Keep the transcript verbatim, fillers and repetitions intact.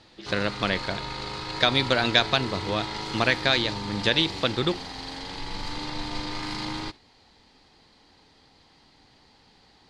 terhadap mereka. Kami beranggapan bahwa mereka yang menjadi penduduk